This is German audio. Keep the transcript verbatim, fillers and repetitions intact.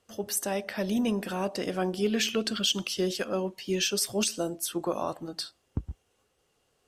Propstei Kaliningrad der Evangelisch-Lutherischen Kirche Europäisches Russland zugeordnet.